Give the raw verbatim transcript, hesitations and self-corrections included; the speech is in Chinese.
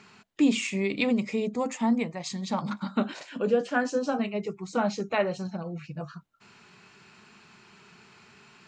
必须，因为你可以多穿点在身上嘛。我觉得穿身上的应该就不算是带在身上的物品了吧。